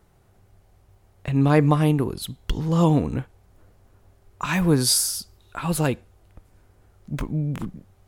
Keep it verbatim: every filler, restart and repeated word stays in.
And my mind was blown. I was, I was like,